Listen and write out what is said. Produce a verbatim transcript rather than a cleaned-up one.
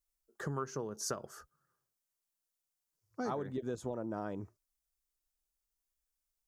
commercial itself. I, I would give this one a nine.